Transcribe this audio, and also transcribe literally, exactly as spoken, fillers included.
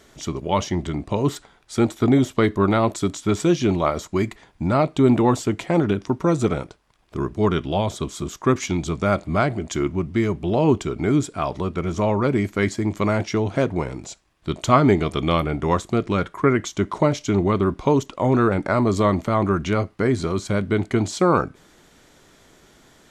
So the Washington Post, since the newspaper announced its decision last week not to endorse a candidate for president. The reported loss of subscriptions of that magnitude would be a blow to a news outlet that is already facing financial headwinds. The timing of the non-endorsement led critics to question whether Post owner and Amazon founder Jeff Bezos had been concerned